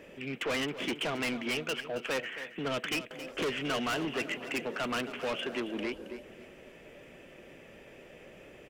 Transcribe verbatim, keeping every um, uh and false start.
une mitoyenne qui est quand même bien parce qu'on fait une rentrée quasi normale. Les activités vont quand même pouvoir se dérouler.